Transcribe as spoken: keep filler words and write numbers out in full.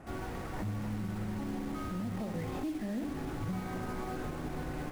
Look over here.